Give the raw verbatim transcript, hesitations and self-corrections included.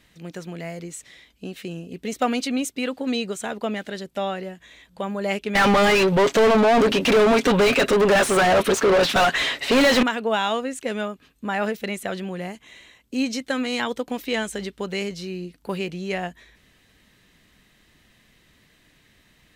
muitas mulheres, enfim, e principalmente me inspiro comigo, sabe, com a minha trajetória, com a mulher que minha mãe botou no mundo, que criou muito bem, que é tudo graças a ela, por isso que eu gosto de falar, filha de Margot Alves, que é meu maior referencial de mulher, e de também autoconfiança, de poder, de correria.